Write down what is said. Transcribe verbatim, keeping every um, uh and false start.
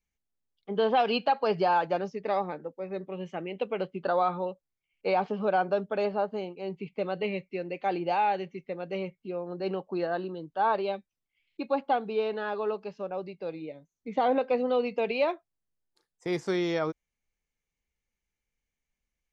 Entonces ahorita pues ya, ya no estoy trabajando pues en procesamiento, pero sí trabajo eh, asesorando a empresas en, en sistemas de gestión de calidad, en sistemas de gestión de inocuidad alimentaria y pues también hago lo que son auditorías. ¿Y sabes lo que es una auditoría? Sí, soy